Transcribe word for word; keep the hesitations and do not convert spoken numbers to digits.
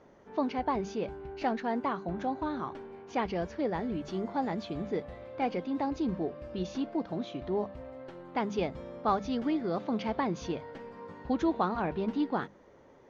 凤钗半谢，上穿大红妆花袄，下着翠蓝缕巾宽蓝裙子，带着叮当进步，比昔不同许多。但见宝髻巍峨，凤钗半谢，胡珠黄耳边低挂。